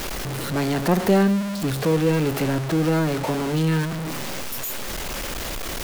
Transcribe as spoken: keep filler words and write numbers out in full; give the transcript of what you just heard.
Baina tartean, historia, literatura, ekonomia...